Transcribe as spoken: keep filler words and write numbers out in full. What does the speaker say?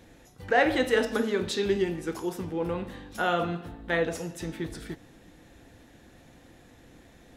bleibe ich jetzt erstmal hier und chille hier in dieser großen Wohnung, ähm, weil das Umziehen viel zu viel